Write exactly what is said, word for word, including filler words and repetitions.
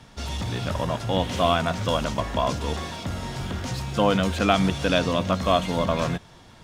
Eli se odottaa aina, että toinen vapautuu. Sitten toinen, kun se lämmittelee tuolla takasuoralla, niin